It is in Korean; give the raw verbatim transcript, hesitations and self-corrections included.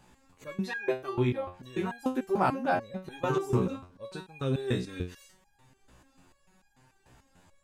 견제를 했다 오히려. 예. 이런 선택 더 많은 거 아니에요? 결과적으로는. 어쨌든 간에 이제